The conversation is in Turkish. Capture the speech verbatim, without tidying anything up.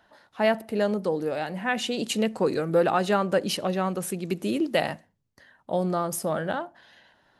Hayat planı da oluyor. Yani her şeyi içine koyuyorum. Böyle ajanda, iş ajandası gibi değil de ondan sonra.